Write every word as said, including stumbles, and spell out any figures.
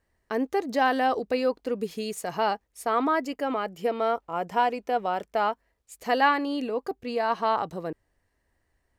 अन्तर्जाल उपयोक्तृभिः सह सामाजिकमाध्यम आधारितवार्ता स्थलानि लोकप्रियाः अभवन्।